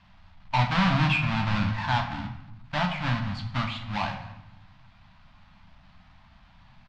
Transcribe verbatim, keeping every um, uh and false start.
Although initially very happy, Thatcher and his first wife